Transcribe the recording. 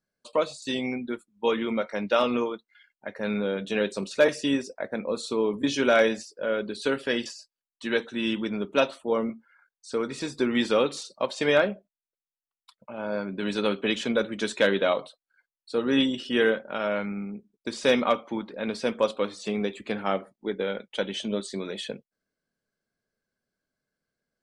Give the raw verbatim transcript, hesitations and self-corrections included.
processing the volume, I can download, I can uh, generate some slices. I can also visualize uh, the surface directly within the platform. So this is the results of SimAI, uh, the result of the prediction that we just carried out. So really here, um, the same output and the same post-processing that you can have with a traditional simulation.